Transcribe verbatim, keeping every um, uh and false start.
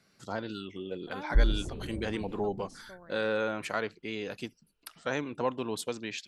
هل ال- ال- الحاجه اللي طابخين بيها دي مضروبه؟ آه مش عارف ايه، اكيد. فاهم انت برضو الوسواس